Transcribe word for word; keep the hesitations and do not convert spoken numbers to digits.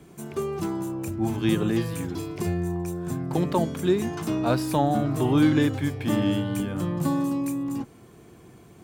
ouvrir les yeux, contempler à s'en brûler pupilles.